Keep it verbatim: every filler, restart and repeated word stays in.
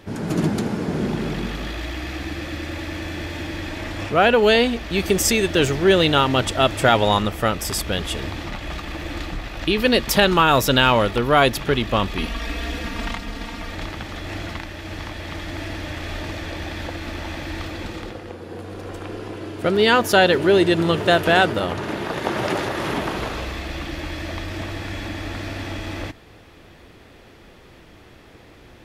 Right away, you can see that there's really not much up travel on the front suspension. Even at ten miles an hour, the ride's pretty bumpy. From the outside, it really didn't look that bad, though.